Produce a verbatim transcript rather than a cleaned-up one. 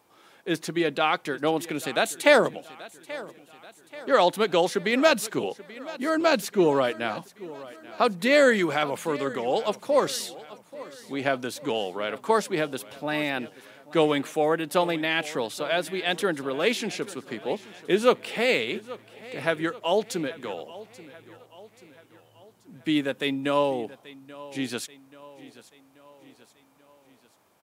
is to be a doctor, no one's going to say, that's terrible. Your ultimate goal should be in med school. You're in med school right now. How dare you have a further goal? Of course we have this goal, right? Of course we have this plan going forward. It's only natural. So as we enter into relationships with people, it is okay to have your ultimate goal be that they know Jesus